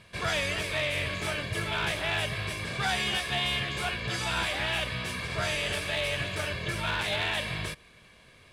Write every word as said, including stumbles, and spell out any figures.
Brain invaders running through my head. Brain invaders running through my head. Brain invaders running through my head.